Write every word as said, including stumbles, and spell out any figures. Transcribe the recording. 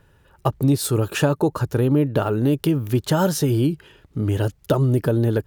अपनी सुरक्षा को खतरे में डालने के विचार से ही मेरा दम निकलने लगता है।